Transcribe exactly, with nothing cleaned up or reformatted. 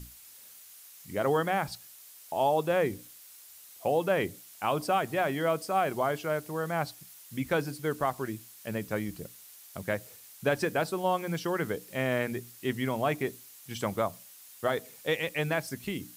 You got to wear a mask all day, whole day, outside. Yeah, you're outside. Why should I have to wear a mask? Because it's their property and they tell you to. Okay, that's it. That's the long and the short of it. And if you don't like it, just don't go. Right. And, and that's the key.